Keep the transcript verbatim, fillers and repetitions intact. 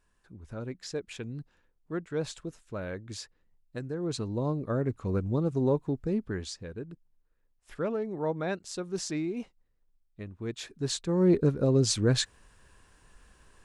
without exception, were dressed with flags, and there was a long article in one of the local papers headed, "Thrilling Romance of the Sea," in which the story of Ella's rescue